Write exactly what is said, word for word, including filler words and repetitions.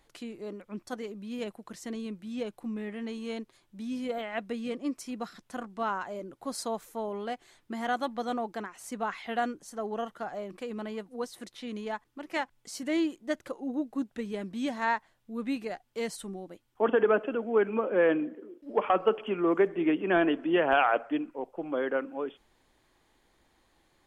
cuntadii biyihii ay ku karsanayeen biyihii ay ku meedhanayeen biyihii ay cabayeen intiiba khatar baa ku soo foolle meherado badan oo ganacsi baa xidhan sida wararka ka imanaya West Virginia marka siday dadka ugu gudbayaan biyaha webiga ee sumoobay horta dhibaatada ugu weyn waxa dadkii looga digay inaanay biyaha cabin oo ku meedhan oo